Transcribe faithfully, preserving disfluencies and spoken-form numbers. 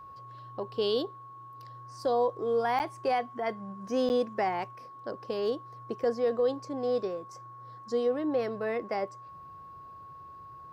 Okay, so let's get that did back, okay, because you're going to need it. Do you remember that